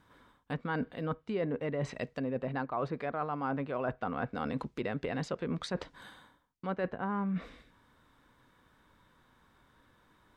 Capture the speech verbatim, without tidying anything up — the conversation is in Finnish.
Et mä en, en ole tiennyt edes, että niitä tehdään kausi kerralla. Mä oon jotenkin olettanut, että ne on niin kuin pidempiä ne sopimukset. Mutta ähm,